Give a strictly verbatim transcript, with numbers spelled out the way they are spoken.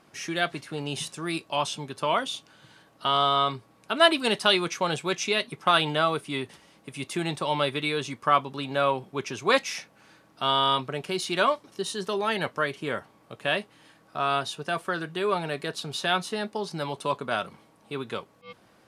shootout between these three awesome guitars. Um, I'm not even going to tell you which one is which yet. You probably know if you if you tune into all my videos, you probably know which is which. Um, but in case you don't, this is the lineup right here. Okay. Uh, so without further ado, I'm going to get some sound samples and then we'll talk about them. Here we go.